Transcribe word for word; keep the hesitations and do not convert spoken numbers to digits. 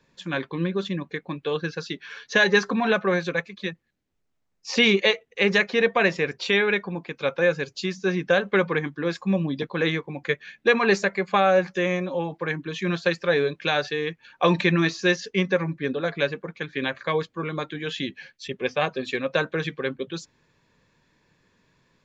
personal conmigo, sino que con todos es así. O sea, ella es como la profesora que quiere... Sí, e- ella quiere parecer chévere, como que trata de hacer chistes y tal, pero por ejemplo es como muy de colegio, como que le molesta que falten, o por ejemplo si uno está distraído en clase, aunque no estés interrumpiendo la clase, porque al fin y al cabo es problema tuyo si, si prestas atención o tal, pero si por ejemplo tú